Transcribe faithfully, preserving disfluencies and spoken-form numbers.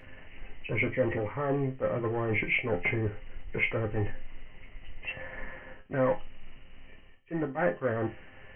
There's a gentle hum, but otherwise it's not too disturbing. Now, in the background,